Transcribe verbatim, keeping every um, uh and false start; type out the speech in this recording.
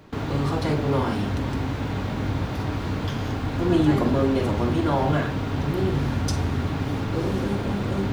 เออเข้าใจกูหน่อยก็มีอยู่กับมึงเนี่ยสองคนพี่น้องอ่ะ